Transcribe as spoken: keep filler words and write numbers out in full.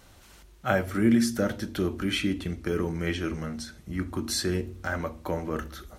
I've really started to appreciate Impero measurements. You could say I'm a convert.